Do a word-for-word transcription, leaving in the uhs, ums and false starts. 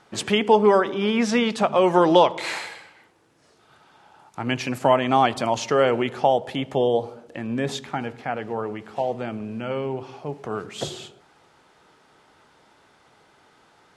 It's people who are easy to overlook. I mentioned Friday night in Australia, we call people in this kind of category, we call them no-hopers.